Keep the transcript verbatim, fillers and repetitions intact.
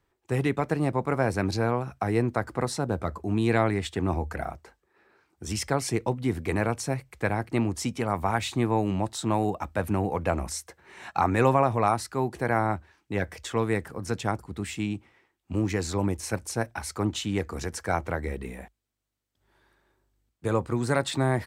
Tehdy patrně poprvé zemřel a jen tak pro sebe pak umíral ještě mnohokrát. Získal si obdiv generace, která k němu cítila vášnivou, mocnou a pevnou oddanost a milovala ho láskou, která, jak člověk od začátku tuší, může zlomit srdce a skončí jako řecká tragédie. Bylo průzračné,